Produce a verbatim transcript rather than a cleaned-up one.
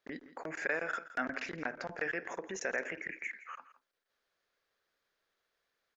lui confère un climat tempéré propice à l'agriculture.